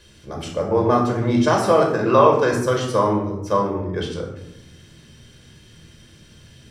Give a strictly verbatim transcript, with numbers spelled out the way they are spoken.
na przykład, bo mam trochę mniej czasu, ale ten LOL to jest coś, co on, co on jeszcze